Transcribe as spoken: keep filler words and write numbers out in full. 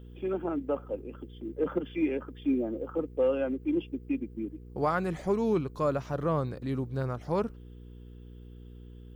شنو احنا نتدخل اخر شيء اخر شيء اخر شيء يعني اخرتها يعني في مشكله كثير كبيره. وعن الحلول قال حران للبنان الحر: